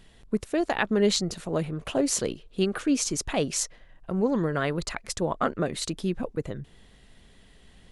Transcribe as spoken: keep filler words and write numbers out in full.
With further admonition to follow him closely, he increased his pace, and Wilmer and I were taxed to our utmost to keep up with him.